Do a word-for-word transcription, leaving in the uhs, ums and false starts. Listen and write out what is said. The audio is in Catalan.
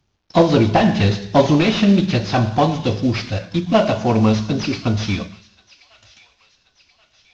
Els habitatges els uneixen mitjançant ponts de fusta i plataformes en suspensió.